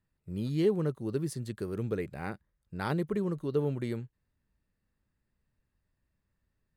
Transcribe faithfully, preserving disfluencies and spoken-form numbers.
நீயே உனக்கு உதவி செஞ்சுக்க விரும்பலைனா நான் எப்படி உனக்கு உதவ முடியும்?